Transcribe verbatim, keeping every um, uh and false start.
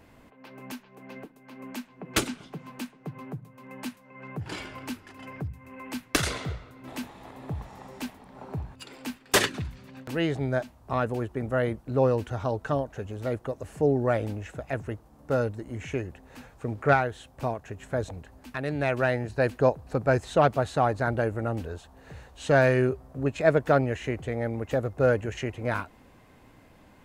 The reason that I've always been very loyal to Hull cartridge is they've got the full range for every bird that you shoot, from grouse, partridge, pheasant. And in their range they've got for both side-by-sides and over and unders. So whichever gun you're shooting and whichever bird you're shooting at,